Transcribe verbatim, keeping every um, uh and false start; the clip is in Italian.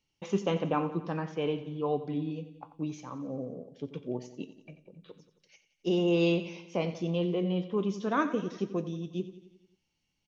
Assistenti abbiamo tutta una serie di obblighi a cui siamo sottoposti, ecco, insomma. E senti, nel, nel tuo ristorante che tipo di, di